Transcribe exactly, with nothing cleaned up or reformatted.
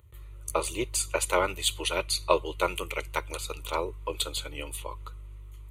Els llits estaven disposats al voltant d'un rectangle central on s'encenia un foc.